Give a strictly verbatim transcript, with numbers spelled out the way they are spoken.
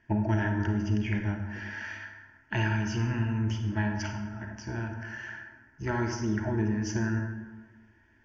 蒙过来我都已经觉得，哎呀，已经挺漫长了。这要是以后的人生，